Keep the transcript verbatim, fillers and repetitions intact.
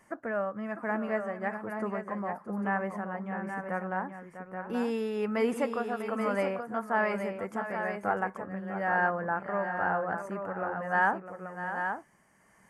pero mi mejor amiga es de allá, justo voy como una vez al año a visitarla y me dice cosas como de, no sabes, se te echa a perder toda la comida o la ropa o así por la humedad.